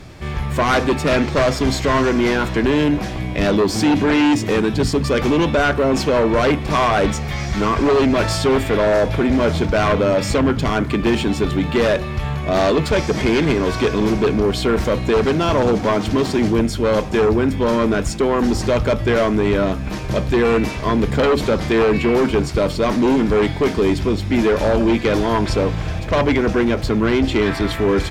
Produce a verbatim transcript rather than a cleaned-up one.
five to ten plus, a little stronger in the afternoon, and a little sea breeze, and it just looks like a little background swell, right tides, not really much surf at all, pretty much about uh, summertime conditions as we get. Uh, looks like the Panhandle's getting a little bit more surf up there, but not a whole bunch. Mostly wind swell up there. Wind's blowing. That storm was stuck up there on the uh, up there in, on the coast up there in Georgia and stuff. So not moving very quickly. It's supposed to be there all weekend long, so it's probably going to bring up some rain chances for us.